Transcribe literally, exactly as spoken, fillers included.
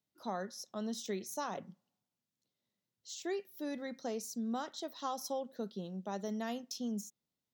carts on the street side. Street food replaced much of household cooking by the nineteen